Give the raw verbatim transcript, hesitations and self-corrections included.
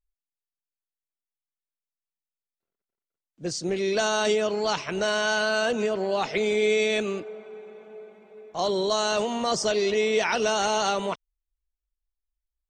بسم الله الرحمن الرحيم. اللهم صل على محمد